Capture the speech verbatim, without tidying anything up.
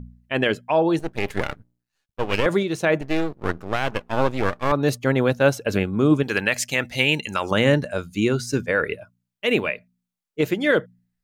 And there's always the Patreon. But whatever you decide to do, we're glad that all of you are on this journey with us as we move into the next campaign in the land of Vio Severia. Anyway, if in your